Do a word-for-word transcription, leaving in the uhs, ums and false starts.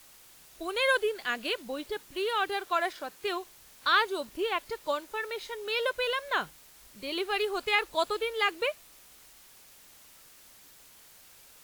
পনেরো দিন আগে বইটা প্রি অর্ডার করা সত্ত্বেও আজ অবধি একটা কনফার্মেশন মেলও পেলাম না। ডেলিভারি হতে আর কতদিন লাগবে?